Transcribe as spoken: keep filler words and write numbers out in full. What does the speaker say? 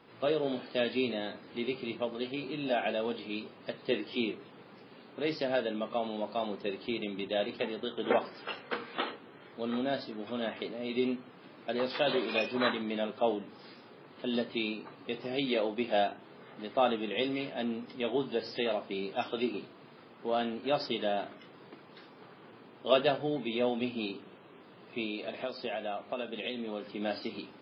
غير محتاجين لذكر فضله إلا على وجه التذكير، وليس هذا المقام مقام تذكير بذلك لضيق الوقت، والمناسب هنا حينئذ الإرشاد إلى جمل من القول التي يتهيأ بها لطالب العلم أن يغذ السير في أخذه، وأن يصل غده بيومه في الحرص على طلب العلم والتماسه.